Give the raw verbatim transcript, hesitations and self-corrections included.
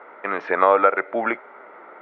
en el Senado de la República.